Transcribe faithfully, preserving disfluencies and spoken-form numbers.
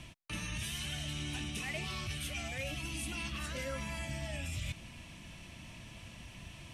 Ready? Three, two,